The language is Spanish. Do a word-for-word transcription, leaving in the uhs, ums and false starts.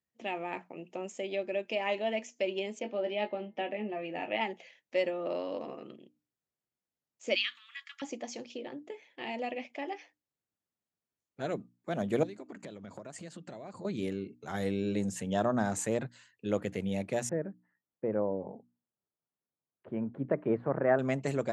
trabajo. Entonces, yo creo que algo de experiencia podría contar en la vida real, pero, mm, ¿sería como una capacitación gigante a larga escala? Claro, bueno, yo lo digo porque a lo mejor hacía su trabajo y él, a él le enseñaron a hacer lo que tenía que hacer, pero quién quita que eso realmente es lo que